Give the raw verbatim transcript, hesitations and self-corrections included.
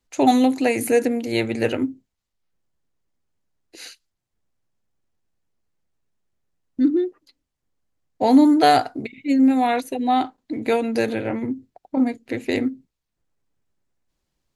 Çoğunlukla izledim diyebilirim. Hı hı. Onun da bir filmi var, sana gönderirim. Komik bir film.